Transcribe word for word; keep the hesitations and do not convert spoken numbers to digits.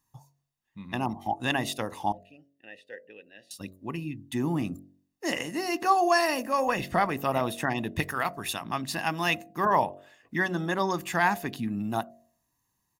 Mm-hmm. And I'm then I start honking and I start doing this. Like, what are you doing? Hey, hey, go away, go away. She probably thought I was trying to pick her up or something. I'm I'm like, girl, you're in the middle of traffic, you nut.